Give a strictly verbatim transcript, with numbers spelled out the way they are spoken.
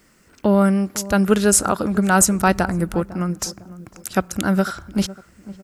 Und dann wurde das auch im Gymnasium weiter angeboten und ich habe dann einfach nicht